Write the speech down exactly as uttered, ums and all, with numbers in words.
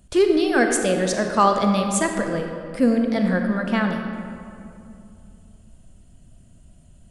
Two New York staters are called and named separately, Coon and Herkimer County.